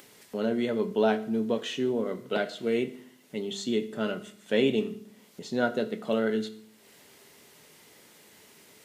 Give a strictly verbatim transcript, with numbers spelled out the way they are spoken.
Whenever you have a black nubuck shoe or a black suede and you see it kind of fading, it's not that the color is